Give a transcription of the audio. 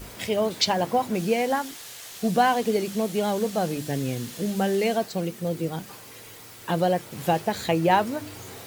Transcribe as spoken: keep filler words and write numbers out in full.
כשהלקוח מגיע אליו, הוא בא הרי כדי לקנות דירה, הוא לא בא והתעניין, הוא מלא רצון לקנות דירה, אבל ואתה חייב